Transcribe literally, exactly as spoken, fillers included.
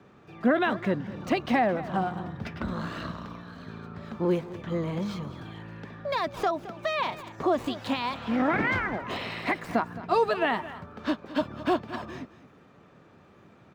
Grimalkin, take care of her. With pleasure. Not so fast, pussycat. Hexa, over there.